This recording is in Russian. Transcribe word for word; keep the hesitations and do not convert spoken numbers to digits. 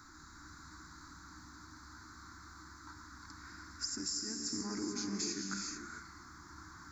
сосед мороженщик.